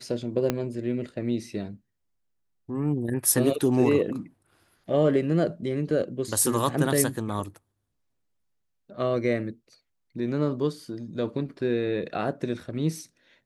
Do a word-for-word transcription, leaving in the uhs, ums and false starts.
عشان بدل ما انزل يوم الخميس يعني. امم يعني انت فانا سلكت قلت امورك. ايه، اه لان انا يعني انت بص بس ضغطت الامتحان بتاعي يوم نفسك الخميس. النهارده. اه جامد. لان انا بص لو كنت قعدت للخميس